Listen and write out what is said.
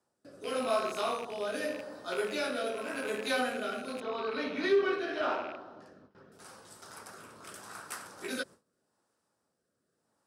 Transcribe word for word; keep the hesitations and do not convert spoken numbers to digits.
கோடம்பாக்கு சாவு போவாரு, அது வெட்டியான் மேல கொண்டு வெட்டியான் என்ற அன்பு சகோதரர்களை இழிவுபடுத்திருக்கிறார்.